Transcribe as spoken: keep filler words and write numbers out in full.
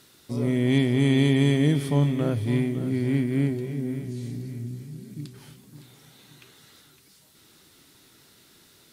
नहीं